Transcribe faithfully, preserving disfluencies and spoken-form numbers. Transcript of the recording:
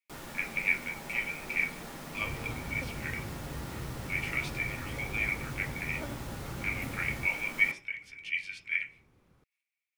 and we have been given the gift of the Holy Spirit. We trust in your holy and perfect name, and we pray all of these things in Jesus' name.